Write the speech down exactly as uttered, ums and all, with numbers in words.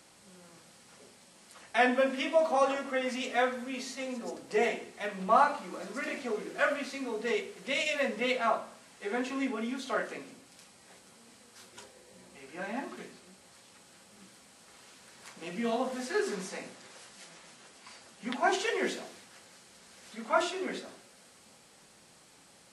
And when people call you crazy every single day, and mock you, and ridicule you every single day, day in and day out, eventually what do you start thinking? Maybe I am crazy. Maybe all of this is insane. You question yourself. You question yourself.